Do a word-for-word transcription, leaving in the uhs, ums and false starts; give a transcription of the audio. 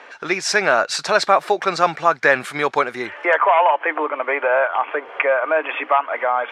lead singer. So tell us about Falklands Unplugged then, from your point of view. Yeah, quite a lot of people are going to be there. I think uh, emergency banter guys